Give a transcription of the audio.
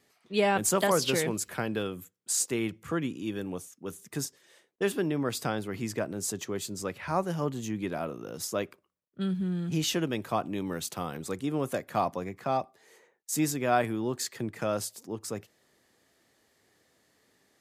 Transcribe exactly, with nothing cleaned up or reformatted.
Yeah, and so that's far this true. one's kind of stayed pretty even with with because there's been numerous times where he's gotten in situations like, how the hell did you get out of this? Like, mm-hmm. he should have been caught numerous times. Like, even with that cop, like a cop sees a guy who looks concussed, looks like